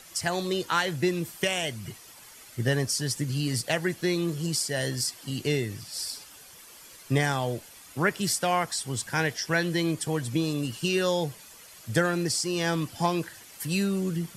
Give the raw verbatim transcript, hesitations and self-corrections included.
Tell me I've been fed. He then insisted he is everything he says he is. Now, Ricky Starks was kind of trending towards being the heel during the C M Punk feud